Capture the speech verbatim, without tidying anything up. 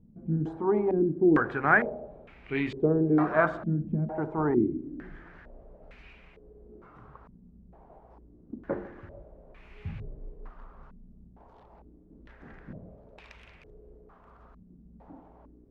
Chapters three and four tonight. Please turn to Esther chapter three.